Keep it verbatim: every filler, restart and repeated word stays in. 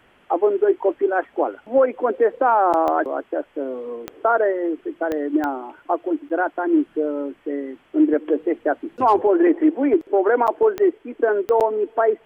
având doi copii la școală. Voi contesta această stare pe care mi-a a considerat Ani că se îndreptățește a fi. Nu am fost retribuit. Problema a fost deschisă în două mii paisprezece.